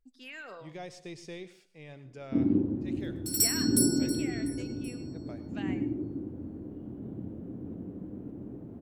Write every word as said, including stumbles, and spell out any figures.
Thank you. You guys stay safe and uh, take care. Yeah, take care. Thank you. Goodbye. Bye.